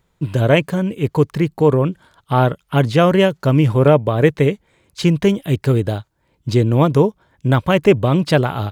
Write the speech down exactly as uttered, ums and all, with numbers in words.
ᱫᱟᱨᱟᱭᱠᱟᱱ ᱮᱠᱚᱛᱨᱤᱠᱚᱨᱚᱱ ᱟᱨ ᱟᱨᱡᱟᱣ ᱨᱮᱭᱟᱜ ᱠᱟᱹᱢᱤᱦᱚᱨᱟ ᱵᱟᱨᱮᱛᱮ ᱪᱤᱱᱛᱟᱹᱧ ᱟᱹᱭᱠᱟᱹᱣ ᱮᱫᱟ ᱡᱮ ᱱᱚᱶᱟ ᱫᱚ ᱱᱟᱯᱟᱭ ᱛᱮ ᱵᱟᱝ ᱪᱟᱞᱟᱜᱼᱟ ᱾